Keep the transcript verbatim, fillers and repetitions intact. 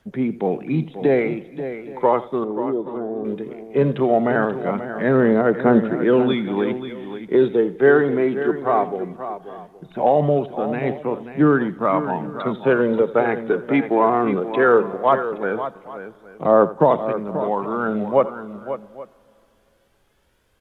people each day crossing the Rio Grande into America, entering our country illegally, is a very major problem. It's almost a national security problem, considering the fact that people on the terrorist watch list are crossing the border, and what